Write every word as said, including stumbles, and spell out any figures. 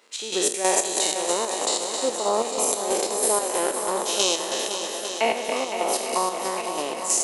She was dragged to the lodge. Her body slid beside her on shore, and paws on her hands.